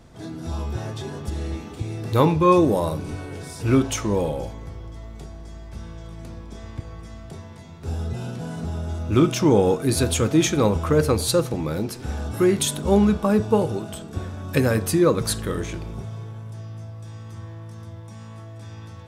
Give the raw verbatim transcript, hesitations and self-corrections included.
Number one. Luttrell. Luttrell is a traditional Cretan settlement reached only by boat, an ideal excursion.